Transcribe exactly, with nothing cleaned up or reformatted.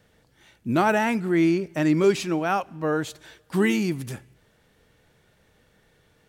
Not angry and emotional outburst, grieved.